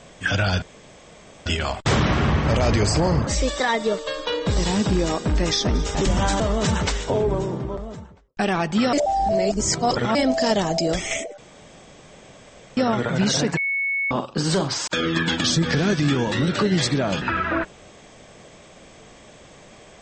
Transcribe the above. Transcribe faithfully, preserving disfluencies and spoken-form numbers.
Radio. Radio Slon. Svit radio. Radio Vešanje. Radio Medijsko M K radio. Jo, više Zos. Šik radio Mrkonjić grad.